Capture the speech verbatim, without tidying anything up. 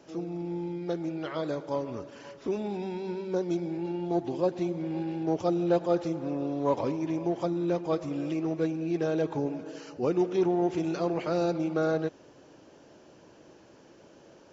ثم من علقة ثم من مضغة مخلقة وغير مخلقة لنبين لكم ونقر في الأرحام ما